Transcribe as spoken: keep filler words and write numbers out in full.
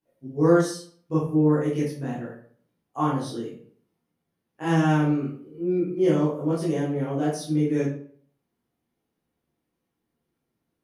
worse before it gets better, honestly. Um, you know, once again, you know, that's maybe a